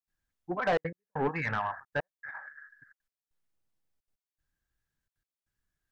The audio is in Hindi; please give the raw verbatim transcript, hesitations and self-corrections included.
स्कूबा डाइविंग हो रही है ना वहाँ पे?